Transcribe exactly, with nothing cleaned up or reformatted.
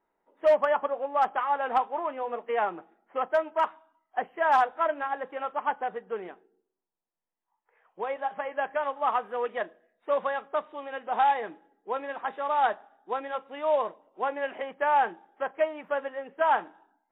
سوف يخلق الله تعالى لها قرون يوم القيامة ستنطح الشاة القرنة التي نطحتها في الدنيا. وإذا فإذا كان الله عز وجل سوف يقتص من البهائم ومن الحشرات ومن الطيور ومن الحيتان، فكيف بالإنسان